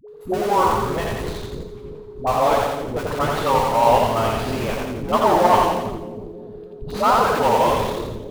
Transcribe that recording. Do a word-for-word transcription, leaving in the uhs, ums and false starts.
Four minutes. Alright, the console of Nicaea. Number one. Santa Claus